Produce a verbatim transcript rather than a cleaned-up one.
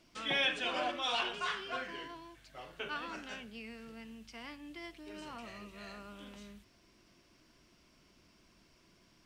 Honor you intended lover.